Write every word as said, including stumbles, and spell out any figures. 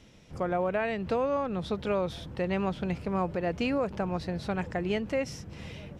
Colaborar en todo, nosotros tenemos un esquema operativo, estamos en zonas calientes,